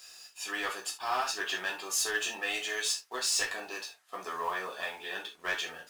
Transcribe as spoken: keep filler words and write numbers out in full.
Three of its past regimental sergeant majors were seconded from the Royal Anglian Regiment.